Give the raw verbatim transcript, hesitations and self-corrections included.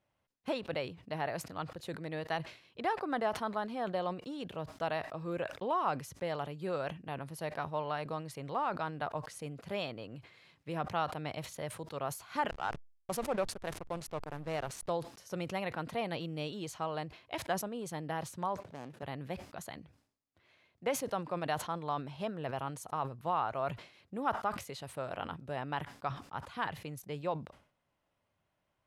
Hej på dig, det här är Östnyland på tjugo minuter. Idag kommer det att handla en hel del om idrottare och hur lagspelare gör när de försöker hålla igång sin laganda och sin träning. Vi har pratat med F C Futuras herrar. Och så får du också träffa konståkaren Vera Stolt som inte längre kan träna inne i ishallen eftersom isen där smalt den för en vecka sedan. Dessutom kommer det att handla om hemleverans av varor. Nu har taxichaufförerna börjat märka att här finns det jobb.